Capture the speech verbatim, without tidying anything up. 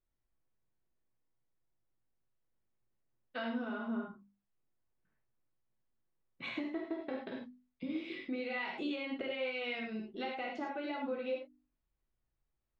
Ajá, ajá. Mira, y entre mm, la cachapa y la hamburguesa,